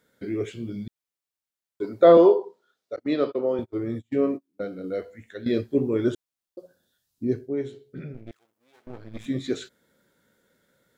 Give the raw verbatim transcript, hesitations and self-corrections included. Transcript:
derivación del sentado, también ha tomado intervención la, la, la Fiscalía en turno de la y después de las diligencias